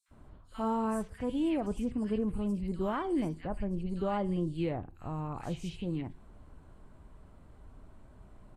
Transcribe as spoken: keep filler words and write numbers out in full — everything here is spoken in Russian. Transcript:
А, скорее, вот если мы говорим про индивидуальность, да, про индивидуальные а, ощущения,